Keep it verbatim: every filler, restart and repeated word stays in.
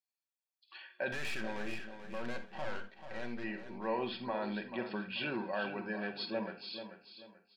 Additionally, Burnett Park and the Rosamond Gifford Zoo are within its limits.